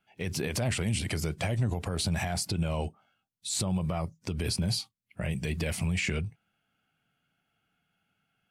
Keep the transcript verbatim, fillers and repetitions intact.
it's, it's actually interesting because the technical person has to know some about the business, right? They definitely should.